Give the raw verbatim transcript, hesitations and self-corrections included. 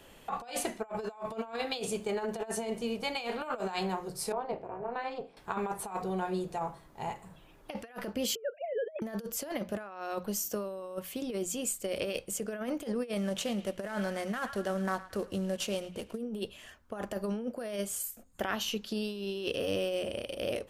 Poi se proprio dopo nove mesi te non te la senti di tenerlo, lo dai in adozione, però non hai ammazzato una vita. Eh, eh però capisci, in adozione però questo figlio esiste e sicuramente lui è innocente, però non è nato da un atto innocente, quindi porta comunque strascichi e, e